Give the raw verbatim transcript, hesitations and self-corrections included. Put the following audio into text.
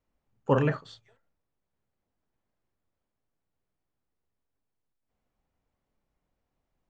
por lejos.